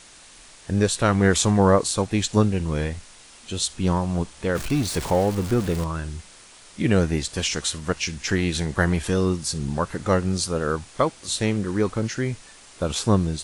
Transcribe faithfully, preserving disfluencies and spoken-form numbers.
And this time we are somewhere out Southeast London way, just beyond what they are pleased to call the building line. You know these districts of wretched trees and grimy fields and market gardens that are about the same to real country that a slum is